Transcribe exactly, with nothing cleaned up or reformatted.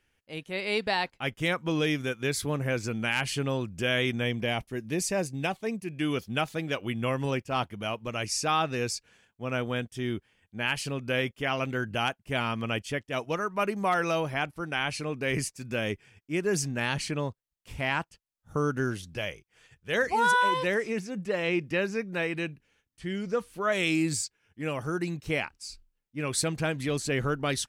A K A Beck. I can't believe that this one has a national day named after it. This has nothing to do with nothing that we normally talk about, but I saw this when I went to national day calendar dot com and I checked out what our buddy Marlo had for national days today. It is National Cat Herders Day. There what? is a, there is a day designated to the phrase, you know, herding cats. You know, sometimes you'll say, herd my